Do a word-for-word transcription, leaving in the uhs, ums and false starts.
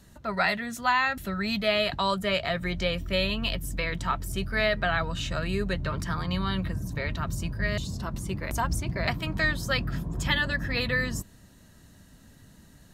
The Writer's Lab, three day, all day, every day thing. It's very top secret, but I will show you, but don't tell anyone because it's very top secret. It's just top secret. It's top secret. I think there's like ten other creators.